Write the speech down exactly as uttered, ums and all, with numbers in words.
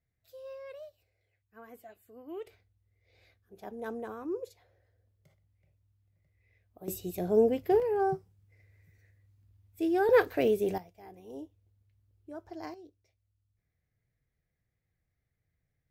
Cutie. Oh, has that food? Nom nom noms. Oh, she's a hungry girl. See, you're not crazy like Annie. You're polite.